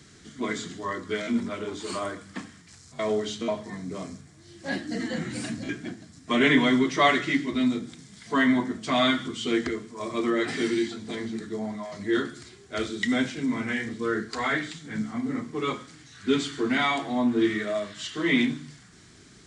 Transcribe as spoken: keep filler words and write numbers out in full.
places where I've been, and that is that I, I always stop when I'm done. But anyway, we'll try to keep within the framework of time for sake of uh, other activities and things that are going on here. As is mentioned, my name is Larry Price, and I'm going to put up this for now on the uh, screen.